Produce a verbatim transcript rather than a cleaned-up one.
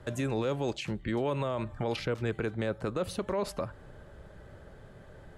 Один левел чемпиона, волшебные предметы. Да все просто.